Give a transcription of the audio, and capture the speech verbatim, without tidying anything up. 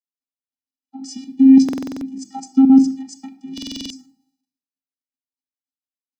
considering his customers' expectations.